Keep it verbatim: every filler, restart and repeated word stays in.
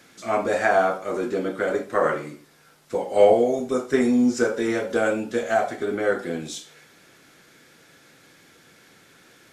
on behalf of the Democratic Party for all the things that they have done to African Americans